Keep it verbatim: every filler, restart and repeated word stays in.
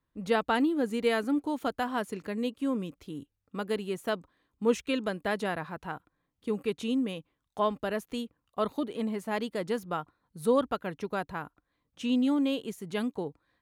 جاپانی وزیر اعظم کو فتح حاصل کرنے کی امید تھی مگر یہ سب مشکل بنتا جا رہا تھا کیونکہ چین میں قوم پرستی اور خود انحصاری کا جذبہ زور پکڑ چکا تھا چینیوں نے اس جنگ کو